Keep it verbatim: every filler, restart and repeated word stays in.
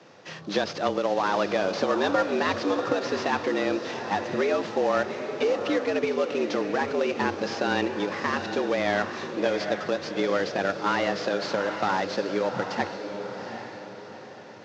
just a little while ago. So remember, maximum eclipse this afternoon at three oh four. If you're going to be looking directly at the sun, you have to wear those eclipse viewers that are I S O certified so that you will protect